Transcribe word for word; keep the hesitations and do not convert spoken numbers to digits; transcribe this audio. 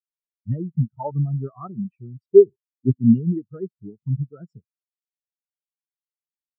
Now you can call them on your auto insurance too, with the Name Your Price tool from Progressive.